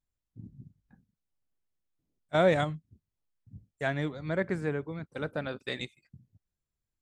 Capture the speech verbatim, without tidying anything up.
اه يا عم، يعني مراكز الهجوم الثلاثة انا بتلاقيني فيها.